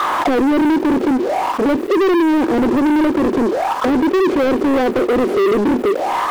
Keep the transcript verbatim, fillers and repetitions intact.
കരിയറിനെ കുറിച്ചും വ്യക്തിപരമായ അനുഭവങ്ങളെ കുറിച്ചും അധികം ഷെയർ ചെയ്യാത്ത ഒരു സെലിബ്രിറ്റി